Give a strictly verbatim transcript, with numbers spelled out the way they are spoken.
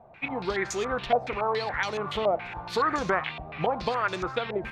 Race leader Testamario out in front. Further back, Mike Bond in the seventy-four.